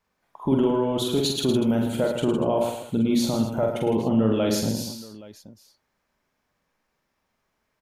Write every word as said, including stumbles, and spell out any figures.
Kuduro switched to the manufacture of the Nissan Patrol under license.